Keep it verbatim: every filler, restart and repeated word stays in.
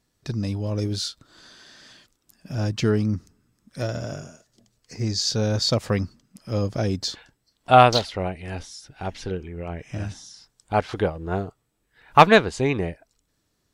didn't he, while he was uh, during uh, his uh, suffering of AIDS. Ah, uh, that's right. Yes, absolutely right. Yeah. Yes, I'd forgotten that. I've never seen it.